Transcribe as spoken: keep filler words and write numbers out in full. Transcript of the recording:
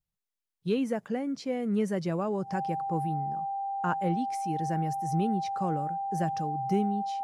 Jej zaklęcie nie zadziałało tak, jak powinno, a eliksir zamiast zmienić kolor, zaczął dymić